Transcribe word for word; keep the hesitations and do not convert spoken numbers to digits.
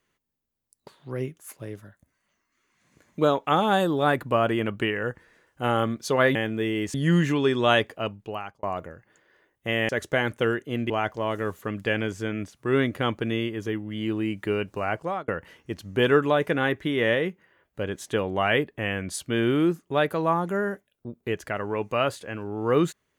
Great flavor. Well, I like body in a beer, um, so I and these usually like a black lager. And Sex Panther Indie Black Lager from Denizens Brewing Company is a really good black lager. It's bittered like an I P A, but it's still light and smooth like a lager. It's got a robust and roast